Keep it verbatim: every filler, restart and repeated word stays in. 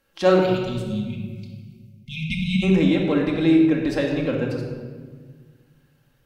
चल रही थी उसमें भी, पॉलिटिकली नहीं थे ये, पॉलिटिकली क्रिटिसाइज नहीं करते थे,